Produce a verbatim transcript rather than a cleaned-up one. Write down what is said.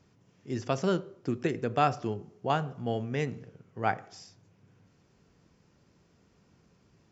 it's faster to take the bus to One Moulmein Rise